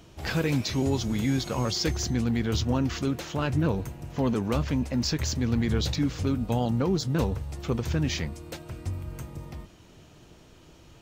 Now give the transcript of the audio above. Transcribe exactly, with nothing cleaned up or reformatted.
Cutting tools we used are six millimeter one flute flat mill for the roughing and six millimeter two flute ball nose mill for the finishing.